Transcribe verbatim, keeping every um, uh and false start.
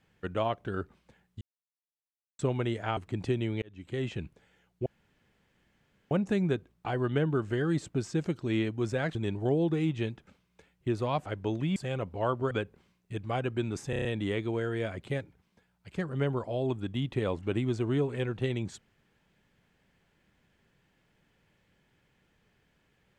a doctor, so many out of continuing education. One thing that I remember very specifically, it was actually an enrolled agent. His off, I believe, Santa Barbara, but it might have been the San Diego area. I can't, I can't remember all of the details, but he was a real entertaining.